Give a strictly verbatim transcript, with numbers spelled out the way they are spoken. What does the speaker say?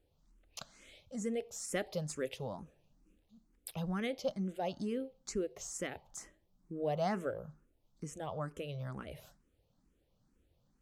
is an acceptance ritual. I wanted to invite you to accept whatever is not working in your life.